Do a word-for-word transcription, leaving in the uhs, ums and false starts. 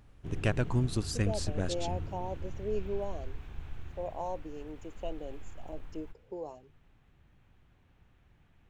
The Catacombs of Saint Together Sebastian. They are called the Three Huan, for all being descendants of Duke Huan.